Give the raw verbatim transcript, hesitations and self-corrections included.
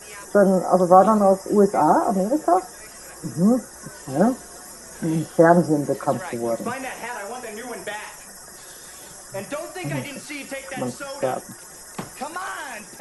dann, aber war dann aus U S A, Amerika, mhm. ja, im Fernsehen bekannt geworden. Man sagen.